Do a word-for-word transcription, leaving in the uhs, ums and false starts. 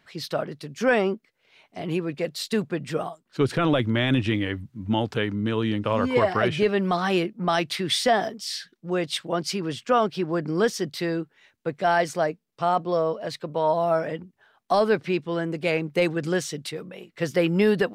he started to drink, and he would get stupid drunk. So it's kind of like managing a multi-million dollar yeah, corporation. Yeah, given my my two cents, which once he was drunk, he wouldn't listen to. But guys like Pablo Escobar and other people in the game, they would listen to me because they knew that